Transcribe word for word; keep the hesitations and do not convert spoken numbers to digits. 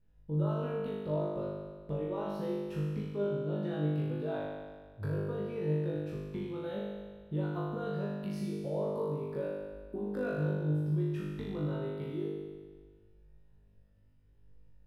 उदाहरण के तौर पर, परिवार सहित छुट्टी पर न जाने के बजाय घर पर ही रहकर छुट्टी मनाएं या अपना घर किसी और को देकर उनका घर मुफ्त में छुट्टी मनाने के लिए